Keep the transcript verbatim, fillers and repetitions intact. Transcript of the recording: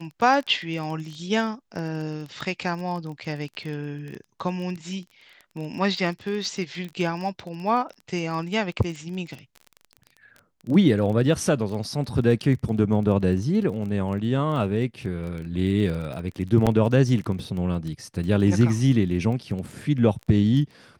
pas, tu es en lien euh, fréquemment donc avec, euh, comme on dit, bon, moi je dis un peu, c'est vulgairement pour moi, tu es en lien avec les immigrés. Oui, alors on va dire ça, dans un centre d'accueil pour demandeurs d'asile, on est en lien avec, euh, les, euh, avec les demandeurs d'asile, comme son nom l'indique, c'est-à-dire les D'accord. exilés, les gens qui ont fui de leur pays